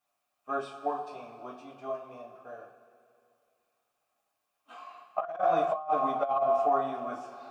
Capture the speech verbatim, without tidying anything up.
Verse fourteen, would you join me in prayer? Our Heavenly Father, we bow before you with